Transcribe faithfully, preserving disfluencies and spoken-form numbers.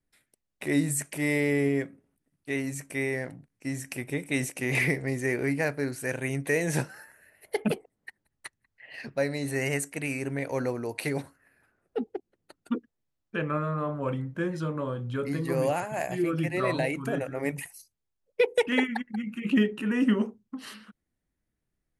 Que es que, que es que, que es que, ¿qué? Que es que me dice, oiga, pero usted es re intenso. Va y me dice, deje escribirme o lo bloqueo. Eh, No, no, no, amor, intenso, no. Yo Y tengo yo, mis ah, ¿a qué objetivos y quiere el trabajo por heladito? No, no me ellos. entiendes. ¿Qué, qué, qué, qué, qué- qué le digo?